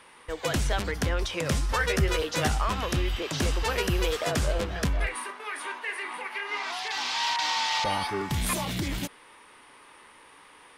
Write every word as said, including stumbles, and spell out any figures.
What's up or don't you? Word who made ya? I'm a rude bitch, nigga. What are you made up of? Make some noise with Dizzy fucking Rock!